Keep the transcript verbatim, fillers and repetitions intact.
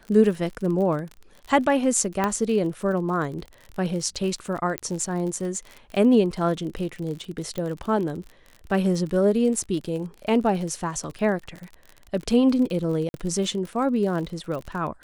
Ludovic the Moor, had by his sagacity and fertile mind, by his taste for arts and sciences, and the intelligent patronage he bestowed upon them, by his ability in speaking, and by his facile character, obtained in Italy a position far beyond his real power.